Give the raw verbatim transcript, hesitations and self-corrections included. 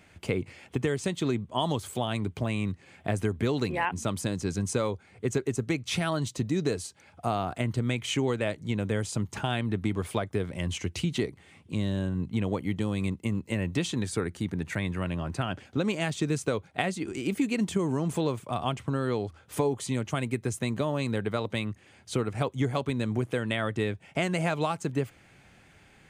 Kate, that they're essentially almost flying the plane as they're building yep. it in some senses. And so it's a it's a big challenge to do this uh, and to make sure that, you know, there's some time to be reflective and strategic in, you know, what you're doing in, in, in addition to sort of keeping the trains running on time. Let me ask you this, though. As you, if you get into a room full of uh, entrepreneurial folks, you know, trying to get this thing going, they're developing sort of help, you're helping them with their narrative, and they have lots of different